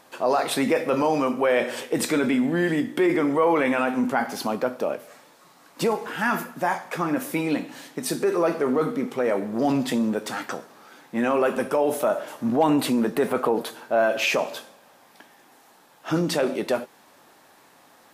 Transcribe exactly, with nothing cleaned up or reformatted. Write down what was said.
I'll actually get the moment where it's going to be really big and rolling and I can practice my duck dive. Do you have that kind of feeling? It's a bit like the rugby player wanting the tackle. You know, like the golfer wanting the difficult uh, shot. Hunt out your duck.